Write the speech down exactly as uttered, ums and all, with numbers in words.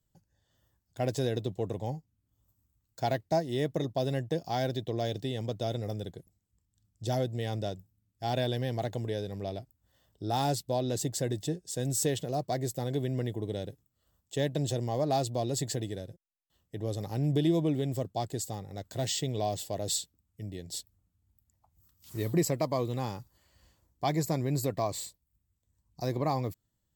கிடச்சதை எடுத்து போட்டிருக்கோம். கரெக்டாக ஏப்ரல் பதினெட்டு ஆயிரத்தி தொள்ளாயிரத்தி எண்பத்தாறு நடந்திருக்கு. ஜாவேத் மியாந்தாத் யாராலையுமே மறக்க முடியாது நம்மளால். லாஸ்ட் பாலில் சிக்ஸ் அடித்து சென்சேஷ்னலாக பாகிஸ்தானுக்கு வின் பண்ணி கொடுக்குறாரு. சேட்டன் சர்மாவை லாஸ்ட் பாலில் சிக்ஸ் அடிக்கிறாரு. It was an unbelievable win for Pakistan and a crushing loss for us Indians. இது எப்படி செட்டப் ஆகுதுன்னா, பாகிஸ்தான் வின்ஸ் த டாஸ். அதுக்கப்புறம் அவங்க